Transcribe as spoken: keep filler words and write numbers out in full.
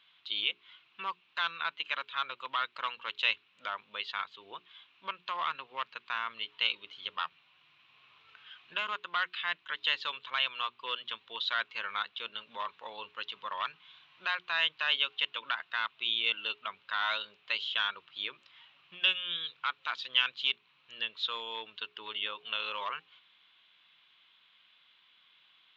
ជាមកកាន់អធិការដ្ឋាននគរបាលក្រុងក្រចេះដើម្បីសាកសួរបន្តអនុវត្តទៅតាមនីតិវិធីច្បាប់ដែលរដ្ឋបាលខេត្តក្រចេះសូមថ្លែងអំណរគុណចំពោះសាធារណជននិងបងប្អូនប្រជាពលរដ្ឋដែលតែងតែយកចិត្តទុកដាក់ការពារលើកដំកើងទេសយានុភាពនិងអត្តសញ្ញាណជាតិនិងសូមទទួលយកនៅរាល់